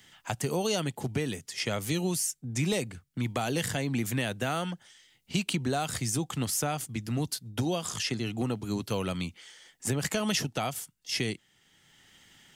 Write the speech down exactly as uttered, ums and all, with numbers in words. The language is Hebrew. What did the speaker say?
התיאוריה המקובלת שהווירוס דילג מבעלי חיים לבני אדם, היא קיבלה חיזוק נוסף בדמות דוח של ארגון הבריאות העולמי. זה מחקר משותף ש...